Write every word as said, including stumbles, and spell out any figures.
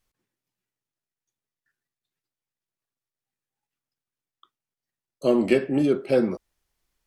Um, get me a pen.